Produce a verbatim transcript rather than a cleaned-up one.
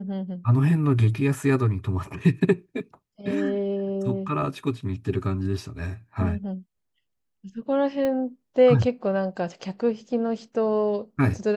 うんうん。あの辺の激安宿に泊まってえそっからあちこちに行ってる感じでしたね。はい。うんうん。そこら辺ってはい。結構なんか客引きの人、はい。